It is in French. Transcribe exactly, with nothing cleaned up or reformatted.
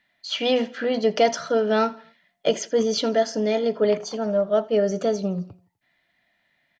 Suivent plus de quatre-vingts expositions personnelles et collectives en Europe et aux États-Unis.